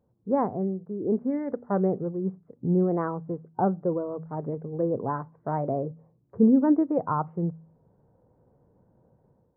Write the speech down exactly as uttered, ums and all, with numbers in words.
Yeah, and the Interior Department released new analysis of the Willow Project late last Friday. Can you run through the options?